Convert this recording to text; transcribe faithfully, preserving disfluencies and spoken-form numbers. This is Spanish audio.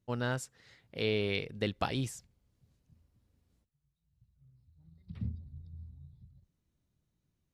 zonas eh, del país.